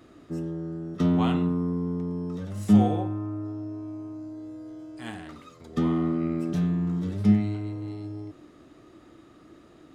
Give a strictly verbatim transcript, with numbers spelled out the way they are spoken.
One, four, and one, two, three.